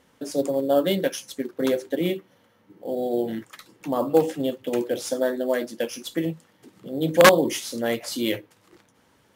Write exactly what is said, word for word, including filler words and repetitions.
с этого обновления, так что теперь при эф три у мобов нету персонального ай ди, так что теперь не получится найти